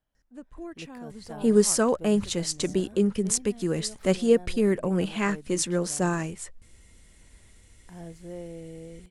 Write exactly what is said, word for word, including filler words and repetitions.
He was so anxious to be inconspicuous that he appeared only half his real size.